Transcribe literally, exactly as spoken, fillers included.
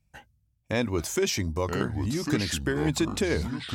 And with Fishing Booker, you can experience it too.